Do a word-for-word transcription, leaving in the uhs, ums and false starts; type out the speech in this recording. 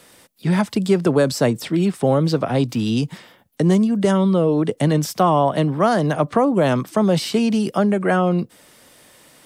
You have to give the website three forms of I D, and then you download and install and run a program from a shady underground